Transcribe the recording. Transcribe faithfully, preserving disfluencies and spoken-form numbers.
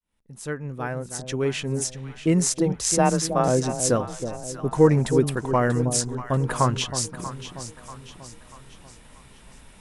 In certain violent situations, instinct satisfies itself according to its requirements unconsciously.